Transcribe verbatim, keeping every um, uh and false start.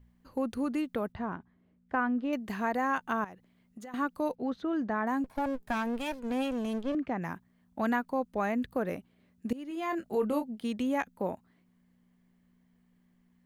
ᱦᱩᱫᱽᱦᱩᱫᱤ ᱴᱚᱴᱷᱟ, ᱠᱟᱝᱜᱮᱨ ᱫᱷᱟᱨᱟ ᱟᱨ ᱡᱟᱦᱟᱸᱠᱚ ᱩᱥᱩᱞ ᱫᱟᱲᱟᱝ ᱠᱷᱚᱱ ᱠᱟᱝᱜᱮᱨ ᱱᱟᱹᱭ ᱞᱤᱸᱜᱤᱱ ᱠᱟᱱᱟ ᱚᱱᱟᱠᱚ ᱯᱚᱭᱮᱱᱴ ᱠᱚᱨᱮ ᱫᱷᱤᱨᱤᱭᱟᱱ ᱚᱰᱳᱠ ᱜᱤᱰᱤᱭᱟᱜ ᱠᱚ